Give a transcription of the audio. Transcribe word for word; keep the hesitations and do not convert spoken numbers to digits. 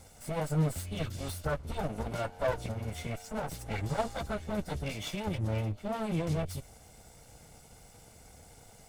связаны с их густоту, водоотталкивающей свойством, но по какой-то причине маятье любит